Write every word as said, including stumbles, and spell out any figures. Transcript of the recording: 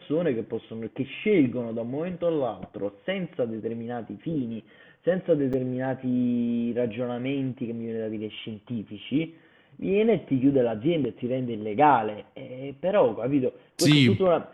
persone che possono, che scelgono da un momento all'altro, senza determinati fini, senza determinati ragionamenti, che mi viene da dire scientifici, viene e ti chiude l'azienda e ti rende illegale. Eh, però, capito, questa è Sì, tutta una,